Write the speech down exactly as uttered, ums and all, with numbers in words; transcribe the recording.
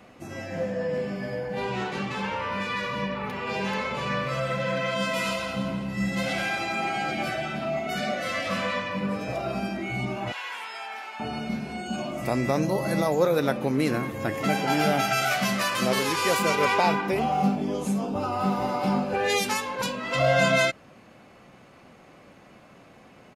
Están dando en la hora de la comida. Aquí la comida, la reliquia se reparte.